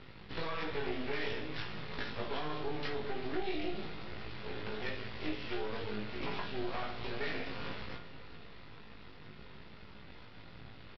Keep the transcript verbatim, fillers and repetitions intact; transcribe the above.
Finally then, about Uncle the next issue of the issue after that.